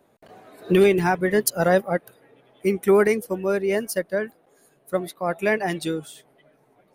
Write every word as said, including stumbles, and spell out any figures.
New inhabitants arrive at including Fomorians settled from Scotland and Jews.